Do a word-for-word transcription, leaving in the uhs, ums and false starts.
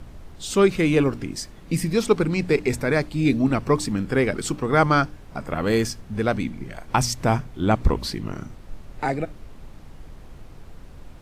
Soy Heiel Ortiz, y si Dios lo permite, estaré aquí en una próxima entrega de su programa A Través de la Biblia. Hasta la próxima. Agra